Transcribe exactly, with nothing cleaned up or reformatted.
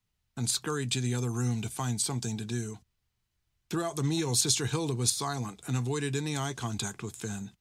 and scurried to the other room to find something to do. Throughout the meal, Sister Hilda was silent and avoided any eye contact with Finn.